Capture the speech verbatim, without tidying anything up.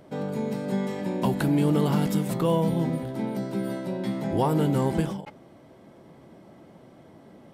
Oh, communal heart of gold, wanna know, behold.